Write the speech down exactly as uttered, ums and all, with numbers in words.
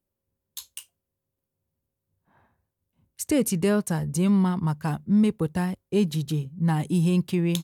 Steeti Delta dị mma maka mmepụta ejije na ihe nkiri.